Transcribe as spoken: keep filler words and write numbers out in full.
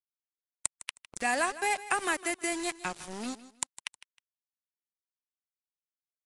Ɖa la ƒe amadede nye avumi.